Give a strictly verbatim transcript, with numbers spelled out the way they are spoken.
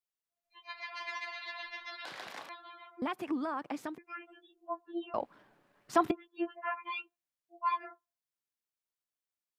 Let's take a look at something. Something.